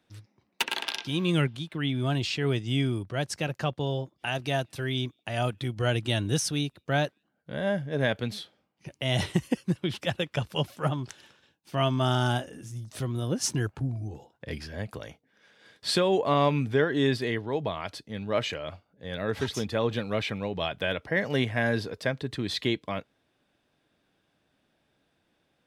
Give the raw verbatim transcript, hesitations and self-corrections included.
gaming or geekery we want to share with you. Brett's got a couple. I've got three. I outdo Brett again this week. Brett? Eh, it happens. And we've got a couple from from uh, from the listener pool. Exactly. So um, there is a robot in Russia, an artificially intelligent Russian robot that apparently has attempted to escape on